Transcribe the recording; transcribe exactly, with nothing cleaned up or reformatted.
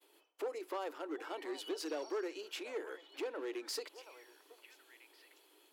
forty-five hundred hunters visit Alberta each year, generating six...